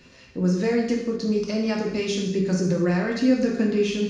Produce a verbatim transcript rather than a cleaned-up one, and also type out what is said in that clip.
It was very difficult to meet any other patients because of the rarity of the condition,